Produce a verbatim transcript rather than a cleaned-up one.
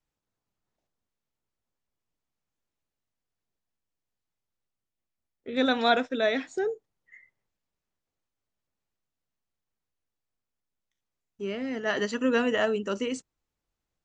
غير لما اعرف اللي هيحصل. ياه، لا ده شكله جامد قوي. انت قلت لي اسم؟